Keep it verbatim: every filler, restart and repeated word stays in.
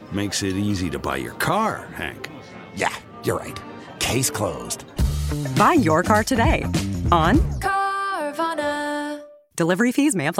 Makes it easy to buy your car, Hank. Yeah, you're right. Case closed. Buy your car today on Carvana. Delivery fees may apply.